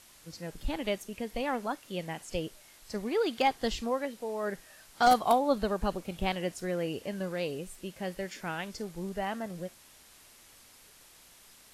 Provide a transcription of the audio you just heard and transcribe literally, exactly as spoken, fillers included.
to know the candidates, because they are lucky in that state to really get the smorgasbord of all of the Republican candidates really in the race, because they're trying to woo them and win